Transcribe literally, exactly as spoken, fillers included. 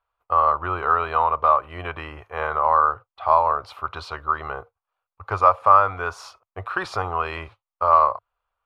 uh, really early on about unity and our tolerance for disagreement, because I find this increasingly uh,